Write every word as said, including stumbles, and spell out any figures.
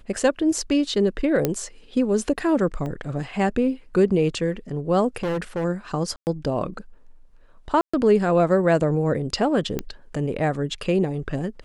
Except in speech and appearance, he was the counterpart of a happy, good-natured, and well-cared-for household dog. Possibly, however, rather more intelligent than the average canine pet,